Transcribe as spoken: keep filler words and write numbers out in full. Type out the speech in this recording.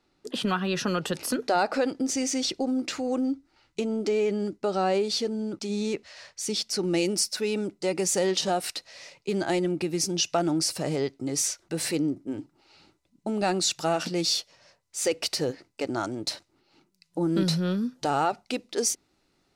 Ich mache hier schon Notizen. Da könnten Sie sich umtun in den Bereichen, die sich zum Mainstream der Gesellschaft in einem gewissen Spannungsverhältnis befinden. Umgangssprachlich Sekte genannt. Und mhm. da gibt es